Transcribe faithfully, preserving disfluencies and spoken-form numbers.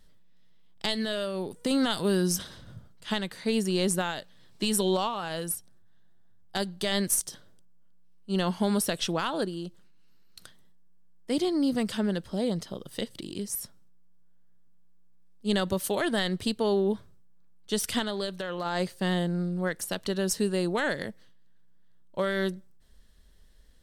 And the thing that was kind of crazy is that these laws against, you know, homosexuality, they didn't even come into play until the fifties. You know, before then, people just kind of lived their life and were accepted as who they were. Or